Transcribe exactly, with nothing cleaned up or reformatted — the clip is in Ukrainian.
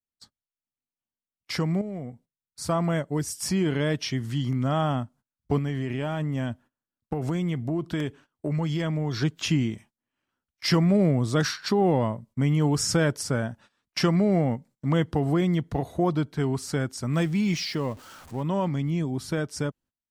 Чому саме ось ці речі, війна, поневіряння, повинні бути у моєму житті? Чому, за що мені усе це? Чому ми повинні проходити усе це? Навіщо воно мені усе це